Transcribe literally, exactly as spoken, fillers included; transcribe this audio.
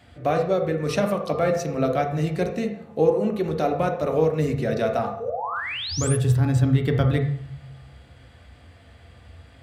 भाजपा बिलमुशाफक कबाइल से मुलाकात नहीं करती और उनके मुतालबात पर गौर नहीं किया जाता। बलूचिस्तान असम्बली के पब्लिक